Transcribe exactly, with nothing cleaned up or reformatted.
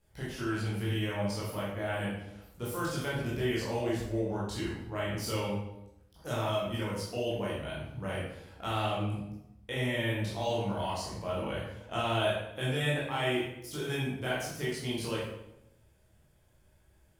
pictures and video and stuff like that. And the first event of the day is always World War Two, right? And so, um, you know, it's old white men, right? Um, and all of them are awesome, by the way. Uh, and then I, so then that takes me into like